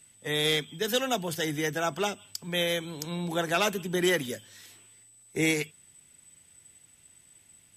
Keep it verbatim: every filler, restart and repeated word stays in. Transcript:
Ε, δεν θέλω να πω στα ιδιαίτερα, απλά με, μου γαργαλάτε την περιέργεια. Ε,